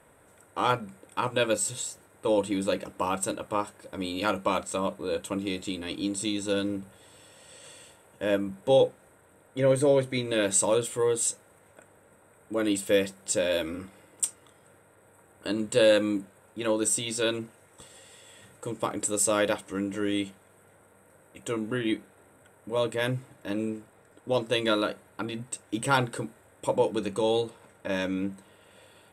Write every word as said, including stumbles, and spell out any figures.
I I've never thought he was like a bad centre back. I mean, he had a bad start the twenty eighteen nineteen season, um, but you know he's always been uh, solid for us when he's fit. Um, and um, you know this season comes back into the side after injury. He's done really well again. And one thing I like, I need he can come pop up with a goal. Um,